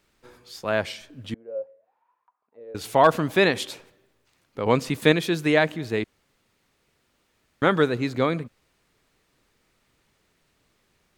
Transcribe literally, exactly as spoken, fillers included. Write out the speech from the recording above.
slash Judah is far from finished. But once he finishes the accusation, remember that he's going to